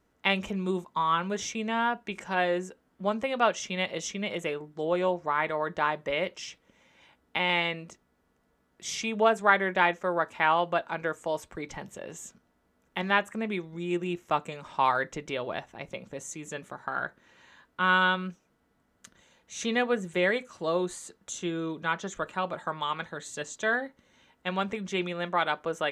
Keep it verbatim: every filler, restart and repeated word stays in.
and can move on with Scheana, because one thing about Scheana is Scheana is a loyal ride or die bitch. And she was ride or died for Raquel, but under false pretenses. And that's going to be really fucking hard to deal with, I think, this season for her. Um, Scheana was very close to not just Raquel, but her mom and her sister. And one thing Jamie Lynn brought up was, like,